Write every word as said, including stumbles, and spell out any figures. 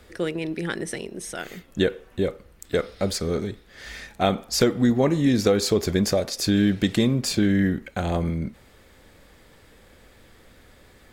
in behind the scenes. So yep, yep, yep, absolutely. Um, so we want to use those sorts of insights to begin to um,